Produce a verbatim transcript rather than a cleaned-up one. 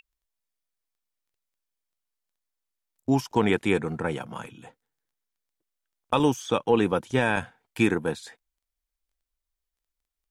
Uskon ja tiedon rajamaille. Alussa olivat jää, kirves